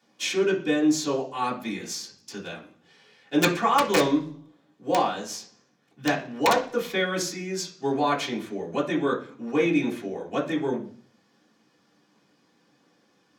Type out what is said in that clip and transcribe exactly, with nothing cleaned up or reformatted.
should have been so obvious to them. And the problem was that what the Pharisees were watching for, what they were waiting for, what they were